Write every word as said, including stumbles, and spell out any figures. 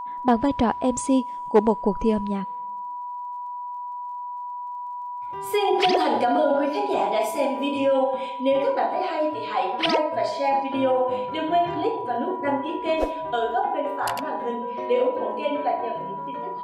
bằng vai trò em xê của một cuộc thi âm nhạc. Xin chân thành cảm ơn quý khán giả đã xem video. Nếu các bạn thấy hay thì hãy like và share video. Đừng quên click vào nút đăng ký kênh ở góc bên phải màn hình để ủng hộ kênh và nhận những tin tức